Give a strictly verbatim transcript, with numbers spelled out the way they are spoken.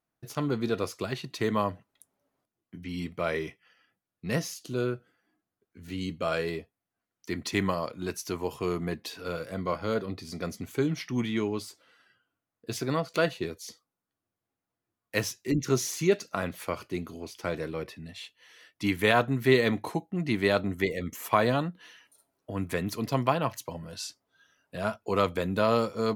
Jetzt haben wir wieder das gleiche Thema wie bei Nestle, wie bei dem Thema letzte Woche mit äh, Amber Heard und diesen ganzen Filmstudios. Ist ja genau das Gleiche jetzt. Es interessiert einfach den Großteil der Leute nicht. Die werden W M gucken, die werden W M feiern und wenn es unterm Weihnachtsbaum ist. Ja, oder wenn da äh,